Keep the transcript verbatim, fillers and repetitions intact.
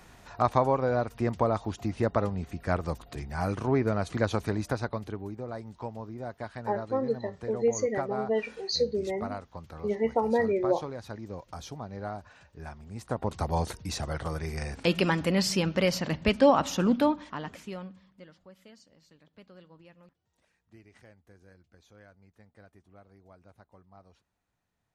a favor de dar tiempo a la justicia para unificar doctrina. Al ruido en las filas socialistas ha contribuido la incomodidad que ha generado Irene Montero volcada en disparar contra los jueces. Al paso le ha salido a su manera la ministra portavoz Isabel Rodríguez. Hay que mantener siempre ese respeto absoluto a la acción de los jueces, es el respeto del Gobierno. Dirigentes del P S O E admiten que la titular de Igualdad ha colmado